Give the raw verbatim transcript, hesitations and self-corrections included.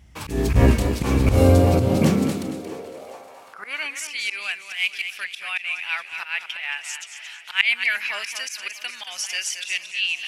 Greetings to you and thank you for joining our podcast. I am your hostess with the mostest, Janine